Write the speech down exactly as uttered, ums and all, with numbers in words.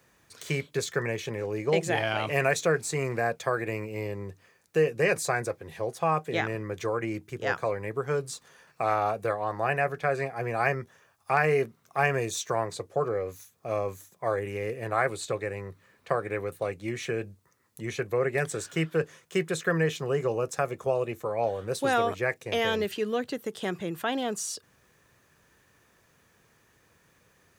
keep discrimination illegal. Exactly. Yeah. And I started seeing that targeting in, they, they had signs up in Hilltop and yeah. in majority people yeah. of color neighborhoods. Uh, their online advertising. I mean, I'm I I'm a strong supporter of of R eighty-eight, and I was still getting targeted with like, you should you should vote against this. Keep keep discrimination legal. Let's have equality for all. And this was well, the Reject campaign. And if you looked at the campaign finance